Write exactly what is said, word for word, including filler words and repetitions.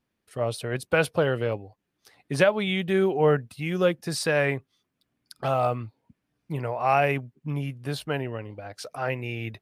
Froster. It's best player available. Is that what you do, or do you like to say, um, you know, I need this many running backs. I need